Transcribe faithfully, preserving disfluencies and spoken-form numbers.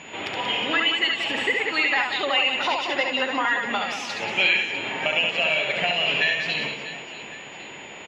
What is it specifically about Chilean culture that you admire the most? The food, but also the colour, the dancing.